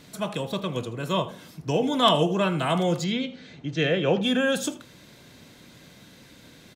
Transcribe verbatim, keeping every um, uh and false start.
수밖에 없었던 거죠. 그래서 너무나 억울한 나머지 이제 여기를 숲